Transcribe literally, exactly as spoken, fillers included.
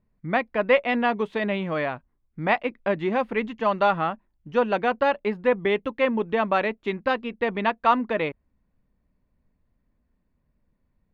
ਮੈਂ ਕਦੇ ਇੰਨਾ ਗੁੱਸੇ ਨਹੀਂ ਹੋਇਆ। ਮੈਂ ਇੱਕ ਅਜਿਹਾ ਫਰਿੱਜ ਚਾਹੁੰਦਾ ਹਾਂ ਜੋ ਲਗਾਤਾਰ ਇਸ ਦੇ ਬੇਤੁਕੇ ਮੁੱਦਿਆਂ ਬਾਰੇ ਚਿੰਤਾ ਕੀਤੇ ਬਿਨਾਂ ਕੰਮ ਕਰੇ!